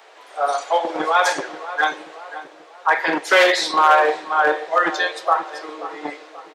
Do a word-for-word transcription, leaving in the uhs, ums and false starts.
uh, whole new avenue. And I can trace my, my origins back to the